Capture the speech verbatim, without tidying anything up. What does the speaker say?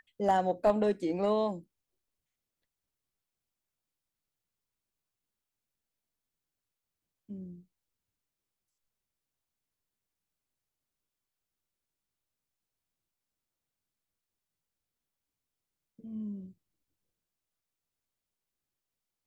là một công đôi chuyện luôn. Ừ. Ừ.